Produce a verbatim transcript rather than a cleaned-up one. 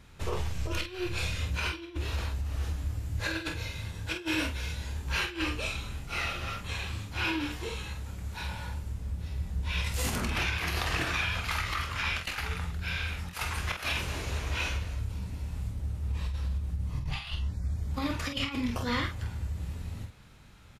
Wanna play hide and clap?